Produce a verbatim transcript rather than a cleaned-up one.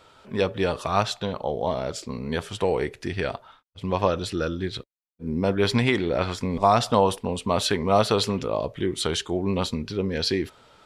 Jeg bliver rasende over, at sådan, jeg forstår ikke det her. Sådan, hvorfor er det så latterligt? Man bliver sådan helt altså sådan, rasende over sådan nogle små ting, men også sådan der oplevelser i skolen, og sådan, det der med at se